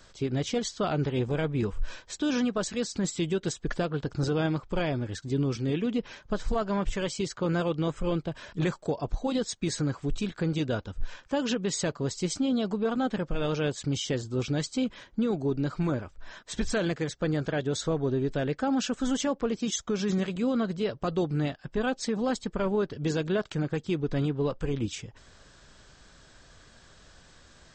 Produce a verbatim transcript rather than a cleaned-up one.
начальства Андрей Воробьев. С той же непосредственностью идет и спектакль так называемых праймерис, где нужные люди под флагом Общероссийского народного фронта легко обходят списанных в утиль кандидатов. Также без всякого стеснения губернаторы продолжают смещать с должностей неугодных мэров. Специальный корреспондент «Радио Свобода» Виталий Камышев изучал политическую жизнь региона, где подобные операции власти проводят без оглядки на какие бы то ни было приличия.